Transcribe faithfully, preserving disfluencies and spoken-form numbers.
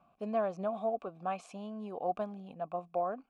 then there is no hope of my seeing you openly and above board?